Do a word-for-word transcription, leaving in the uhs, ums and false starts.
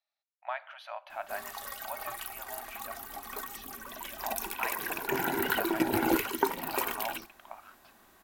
Microsoft hat eine Supporterklärung für das Produkt, die auf einfache Sicherheit herausgebracht.